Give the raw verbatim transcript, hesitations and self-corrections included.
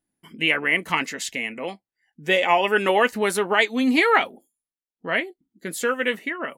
the Iran-Contra scandal, that Oliver North was a right-wing hero, right? Conservative hero.